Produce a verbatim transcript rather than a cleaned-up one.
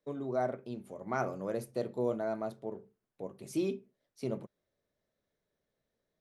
un lugar informado, no eres terco nada más por, porque sí, sino